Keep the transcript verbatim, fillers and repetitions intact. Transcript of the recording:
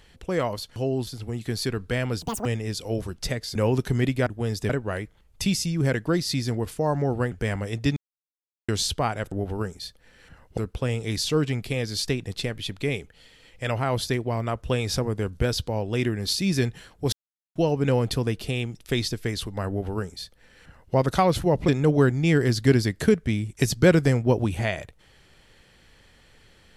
playoffs holds when you consider Bama's win is over Texas. No, the committee got wins. They got it right. T C U had a great season with far more ranked Bama and didn't get their spot after Wolverines. They're playing a surging Kansas State in a championship game. And Ohio State, while not playing some of their best ball later in the season, was twelve and oh until they came face-to-face with my Wolverines. While the college football play is nowhere near as good as it could be, it's better than what we had.